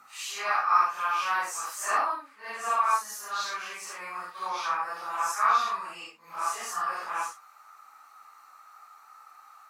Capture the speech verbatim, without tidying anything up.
вообще отражается в целом для безопасности наших жителей. Мы тоже об этом расскажем и непосредственно об этом расскажем.